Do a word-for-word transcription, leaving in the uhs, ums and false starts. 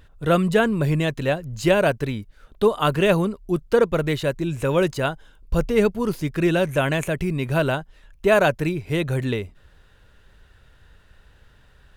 रमजान महिन्यातल्या ज्या रात्री तो आग्र्याहून उत्तर प्रदेशातील जवळच्या फतेहपूर सिक्रीला जाण्यासाठी निघाला, त्या रात्री हे घडले.